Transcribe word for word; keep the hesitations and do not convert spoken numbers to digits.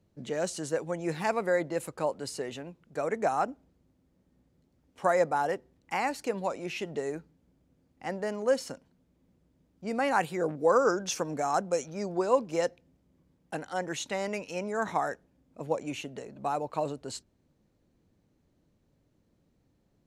suggest is that when you have a very difficult decision, go to God, pray about it, ask Him what you should do, and then listen. You may not hear words from God, but you will get an understanding in your heart of what you should do. The Bible calls it the